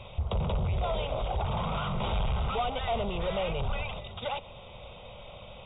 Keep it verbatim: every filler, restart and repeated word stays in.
One enemy remaining.